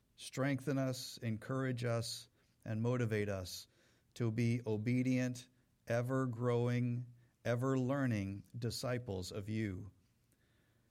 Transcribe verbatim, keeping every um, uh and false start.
Strengthen us, encourage us, and motivate us to be obedient, ever-growing, ever-learning disciples of you.